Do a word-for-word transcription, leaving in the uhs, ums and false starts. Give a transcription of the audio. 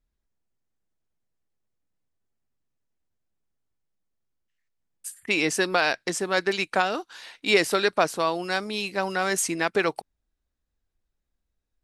Sí, ese es más, ese es más delicado y eso le pasó a una amiga, una vecina, pero